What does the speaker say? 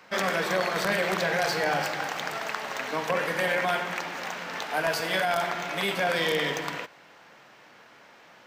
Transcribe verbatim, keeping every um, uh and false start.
La ciudad de Buenos Aires, muchas gracias, don Jorge Tellerman, a la señora ministra de